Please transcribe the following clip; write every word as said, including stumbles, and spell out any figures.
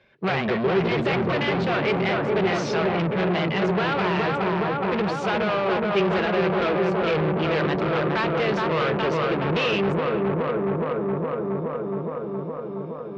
Right. The more it's exponential. It's exponential improvement, as well as kind of subtle things that other folks in either mental health practice or just human beings